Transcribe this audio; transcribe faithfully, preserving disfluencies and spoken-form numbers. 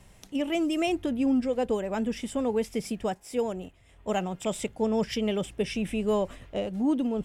Il rendimento di un giocatore quando ci sono queste situazioni, ora non so se conosci nello specifico eh, Gudmundsson